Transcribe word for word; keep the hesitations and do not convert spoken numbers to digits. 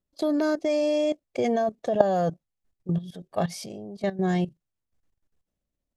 大人でってなったら難しいんじゃない